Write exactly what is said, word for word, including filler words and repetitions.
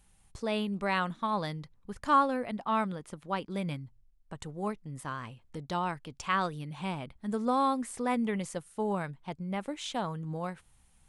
plain brown holland, with collar and armlets of white linen. But to Wharton's eye, the dark Italian head and the long slenderness of form had never shown more